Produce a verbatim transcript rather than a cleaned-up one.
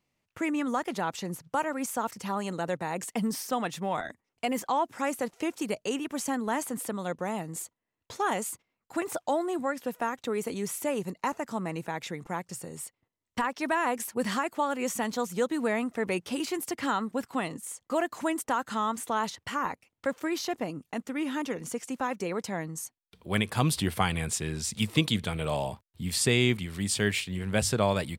premium luggage options, buttery soft Italian leather bags, and so much more. And is all priced at fifty to eighty percent less than similar brands. Plus, Quince only works with factories that use safe and ethical manufacturing practices. Pack your bags with high-quality essentials you'll be wearing for vacations to come with Quince. Go to quince.com slash pack for free shipping and three sixty-five day returns. When it comes to your finances, you think you've done it all. You've saved, you've researched, and you've invested all that you